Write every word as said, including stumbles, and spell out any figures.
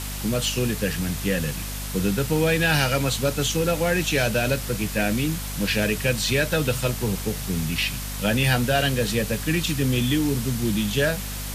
حکومت سولې ته ژمنتیا لري، خو د ده په وینا هغه مثبته سوله غواړي چې عدالت پکې تامین، مشارکت زیات او د خلکو حقوق خوندي شي. غني همدارنګه زیاته کړي چې د ملي اردو بودیجه